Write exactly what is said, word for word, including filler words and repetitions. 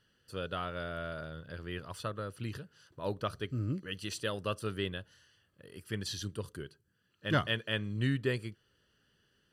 dat we daar uh, er weer af zouden vliegen. Maar ook dacht ik, mm-hmm. weet je, stel dat we winnen. Ik vind het seizoen toch kut. En, ja. en, en nu denk ik,